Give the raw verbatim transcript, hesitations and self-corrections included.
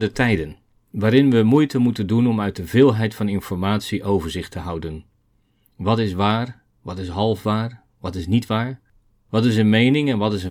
de tijden, waarin we moeite moeten doen om uit de veelheid van informatie overzicht te houden. Wat is waar, wat is half waar, wat is niet waar, wat is een mening en wat is een